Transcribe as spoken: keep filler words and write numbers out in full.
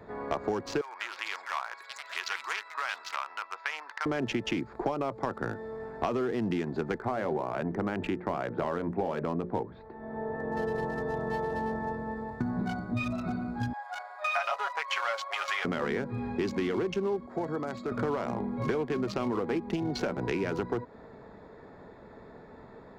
A Fort Sill Museum guide is a great-grandson of the famed Comanche chief, Quanah Parker. Other Indians of the Kiowa and Comanche tribes are employed on the post. Another picturesque museum area is the original Quartermaster Corral, built in the summer of eighteen seventy as a